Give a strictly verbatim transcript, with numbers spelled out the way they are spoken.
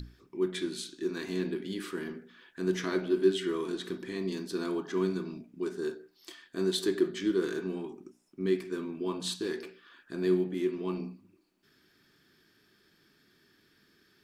which is in the hand of Ephraim, and the tribes of Israel his companions, and I will join them with it, and the stick of Judah, and will make them one stick, and they will be in one